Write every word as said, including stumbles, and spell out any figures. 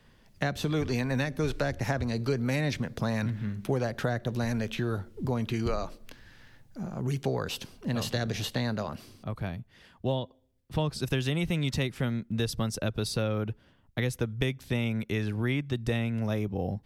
Absolutely, and, and that goes back to having a good management plan mm-hmm. for that tract of land that you're going to uh, uh, reforest and okay. establish a stand on. Okay. Well, folks, if there's anything you take from this month's episode, I guess the big thing is read the dang label.